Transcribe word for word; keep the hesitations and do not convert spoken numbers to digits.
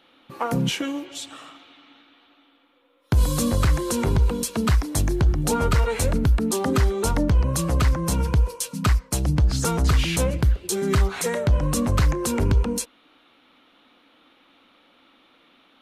I'll choose. What about a hit on the low? Start to shake with your head.